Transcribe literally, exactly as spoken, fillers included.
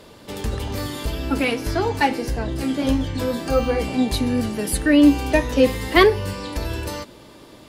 Okay, so I just got everything moved over into the screen duct tape pen.